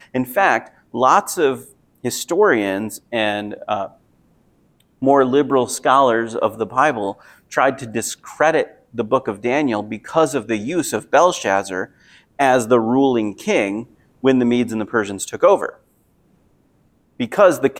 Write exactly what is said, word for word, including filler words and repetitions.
In fact, lots of historians and uh, more liberal scholars of the Bible tried to discredit the book of Daniel because of the use of Belshazzar as the ruling king when the Medes and the Persians took over. Because the